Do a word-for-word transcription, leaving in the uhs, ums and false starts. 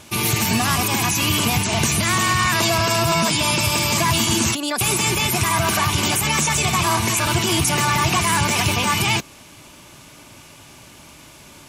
その不器用な笑い方をめがけてやって